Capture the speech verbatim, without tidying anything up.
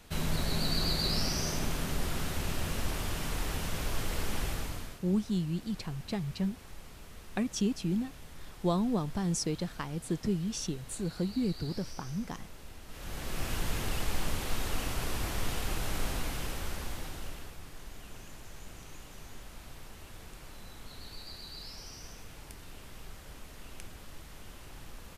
无异于一场战争，而结局呢，往往伴随着孩子对于写字和阅读的反感。